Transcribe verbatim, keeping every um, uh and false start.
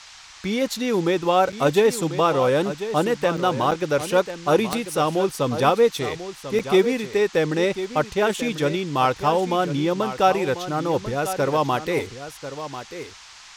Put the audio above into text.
PhD ઉમેદવાર અજય સુબ્બારોયન અને તેમના માર્ગદર્શક અરિજિત સામૉલ સમજાવે છે કે કેવી રીતે તેમણે અઠ્યાશી જનીન માળખાઓમાં નિયમનકારી રચનાનો અભ્યાસ કરવા માટે